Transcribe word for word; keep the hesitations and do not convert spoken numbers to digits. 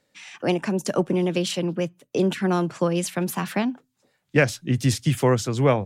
when it comes to open innovation with internal employees from Safran? Yes, it is key for us as well.